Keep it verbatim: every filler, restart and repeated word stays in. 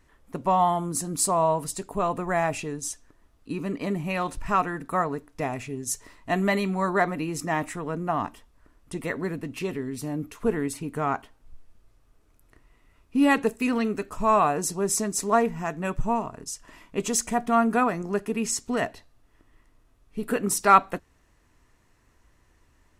the balms and salves to quell the rashes, even inhaled powdered garlic dashes, and many more remedies natural and not, to get rid of the jitters and twitters he got. He had the feeling the cause was since life had no pause. It just kept on going lickety-split. He couldn't stop the